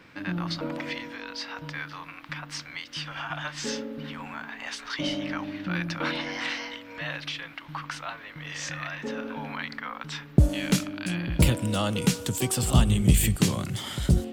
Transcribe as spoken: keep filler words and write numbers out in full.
auf seinem Profilbild hat er so ein Katzenmädchen als Junge. Er ist ein richtiger Weeb, Alter. Imagine, du guckst Anime, Alter. Oh mein Gott. Yeah, ey. Captain Nani, du fickst auf Anime-Figuren.